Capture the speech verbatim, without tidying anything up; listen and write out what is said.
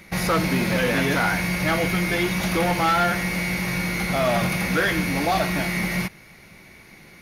Sunbeam at that yeah. time. Hamilton Beach, Dormeyer, uh, very, a lot of companies.